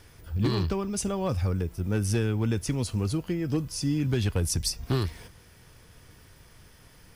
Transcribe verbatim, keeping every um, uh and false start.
اليوم توا المساله واضحه ولات ولات سي منصور مرزوقي ضد سي الباجي قائد السبسي